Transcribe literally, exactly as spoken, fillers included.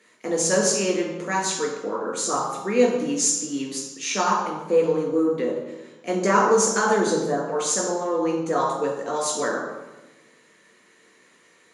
An Associated Press reporter saw three of these thieves shot and fatally wounded, and doubtless others of them were similarly dealt with elsewhere.